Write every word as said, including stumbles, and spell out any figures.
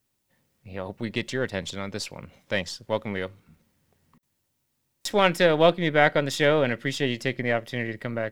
I hope we get your attention on this one. Thanks. Welcome, Leo. Just wanted to welcome you back on the show and appreciate you taking the opportunity to come back.